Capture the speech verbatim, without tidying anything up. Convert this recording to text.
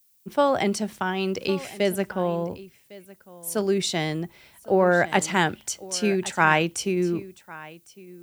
and to find a physical, a physical solution or attempt or to attempt try to, to try to